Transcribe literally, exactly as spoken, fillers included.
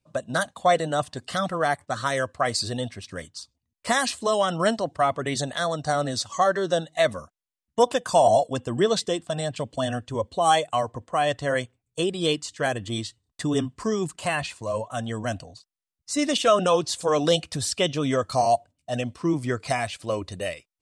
but not quite enough to counteract the higher prices and interest rates. Cash flow on rental properties in Allentown is harder than ever. Book a call with the Real Estate Financial Planner to apply our proprietary eighty-eight strategies to improve cash flow on your rentals. See the show notes for a link to schedule your call and improve your cash flow today.